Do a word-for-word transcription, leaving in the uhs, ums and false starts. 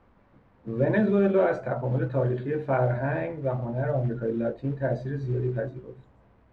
ونزوئلا از تکامل تاریخی فرهنگ و هنر آمریکای لاتین تأثیر زیادی پذیرفت.